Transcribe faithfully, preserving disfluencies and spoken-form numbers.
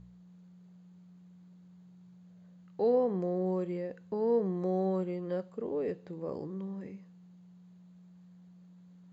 о море о море накроет волной